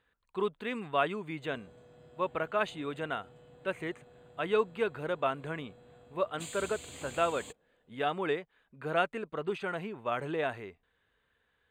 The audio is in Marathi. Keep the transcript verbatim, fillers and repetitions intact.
कृत्रिम वायुवीजन व प्रकाश योजना तसेच अयोग्य घर बांधणी व अंतर्गत सजावट यामुळे घरातील प्रदूषणही वाढले आहे.